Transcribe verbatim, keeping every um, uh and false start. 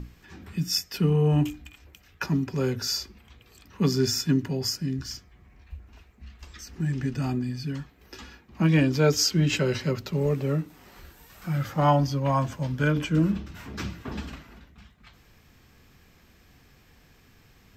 It's too complex for these simple things. It's maybe done easier. Okay, that switch I have to order. I found the one from Belgium.